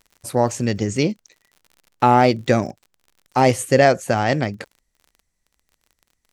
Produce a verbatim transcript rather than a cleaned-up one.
walks into Dizzy. I don't. I sit outside and I